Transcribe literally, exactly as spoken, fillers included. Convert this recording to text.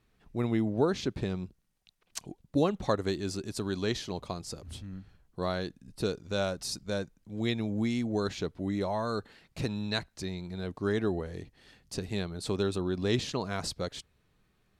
when we worship him, one part of it is it's a relational concept, mm-hmm. right? To, that that when we worship, we are connecting in a greater way to him. And so there's a relational aspect